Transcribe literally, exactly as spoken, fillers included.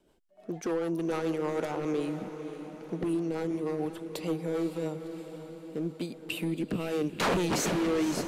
Join the nine-year-old army. We nine-year-olds will take over and beat PewDiePie and T-Series.